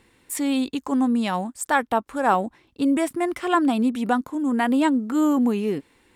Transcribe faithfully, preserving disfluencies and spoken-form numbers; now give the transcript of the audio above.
सै इक'नमिआव स्टार्टआपफोराव इनभेस्टमेन्ट खालामनायनि बिबांखौ नुनानै आं गोमोयो।